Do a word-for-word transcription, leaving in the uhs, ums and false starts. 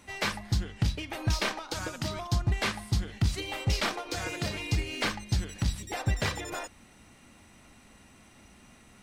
Even all of my other bonus, she ain't even my main lady. See, I've been thinking my